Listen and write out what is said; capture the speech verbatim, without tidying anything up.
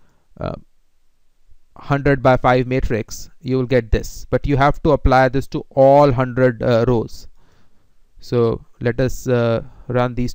uh, one hundred by five matrix, you will get this, but you have to apply this to all one hundred uh, rows. So let us uh, run these